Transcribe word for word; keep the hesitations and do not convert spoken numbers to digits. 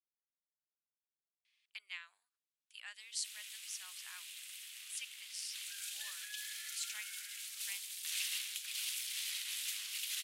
And now the others spread themselves out, sickness and war and strife being friends.